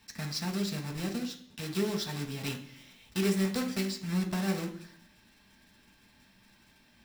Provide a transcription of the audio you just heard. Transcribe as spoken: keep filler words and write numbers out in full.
cansados y agobiados, que yo os aliviaré. Y desde entonces no he parado